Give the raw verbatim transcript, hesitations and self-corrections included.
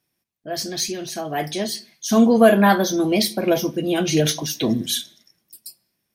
Les nacions salvatges són governades només per les opinions i els costums.